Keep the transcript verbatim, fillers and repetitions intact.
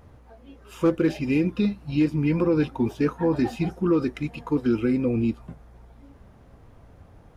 Fue presidente y es miembro del consejo del Círculo de Críticos del Reino Unido.